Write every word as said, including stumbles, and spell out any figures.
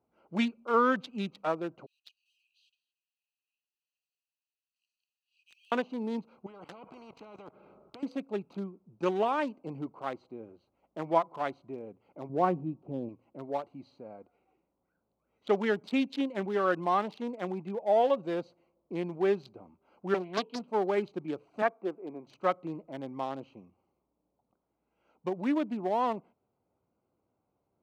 We urge each other to. Astonishing means we are helping each other basically to delight in who Christ is and what Christ did and why he came and what he said. So we are teaching and we are admonishing, and we do all of this in wisdom. We are looking for ways to be effective in instructing and admonishing. But we would be wrong